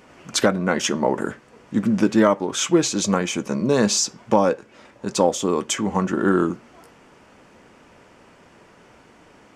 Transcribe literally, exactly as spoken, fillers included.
It's got a nicer motor. You can, the Diablo Swiss is nicer than this, but it's also a two hundred or